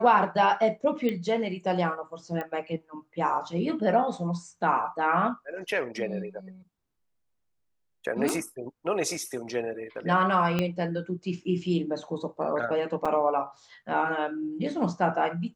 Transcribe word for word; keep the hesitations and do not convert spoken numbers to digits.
Guarda, è proprio il genere italiano forse a me che non piace. Io però sono stata... Ma non c'è un genere italiano. mm, Cioè, non mm? esiste, non esiste un genere italiano. No, no, io intendo tutti i, i film, scusa, ho, pa- ho Ah, sbagliato parola. Ehm, io sono stata invitata